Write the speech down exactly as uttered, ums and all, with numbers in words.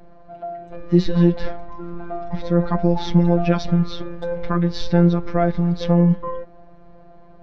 This is it. After a couple of small adjustments, the target stands upright on its own.